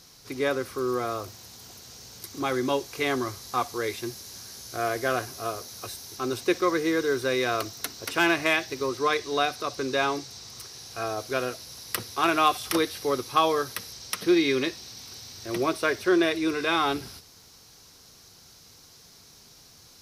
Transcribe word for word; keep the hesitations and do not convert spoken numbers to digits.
together for uh, my remote camera operation. Uh, I got a, a, a on the stick over here. There's a, um, a China hat that goes right, left, up, and down. Uh, I've got a on and off switch for the power to the unit, and once I turn that unit on,